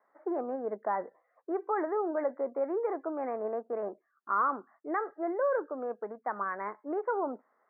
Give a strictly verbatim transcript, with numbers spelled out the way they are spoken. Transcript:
அவசியமே இருக்காது. இப்பொழுது உங்களுக்கு தெரிந்திருக்கும் என நினைக்கிறேன். ஆம், நம் எல்லோருக்குமே பிடித்தமான மிகவும்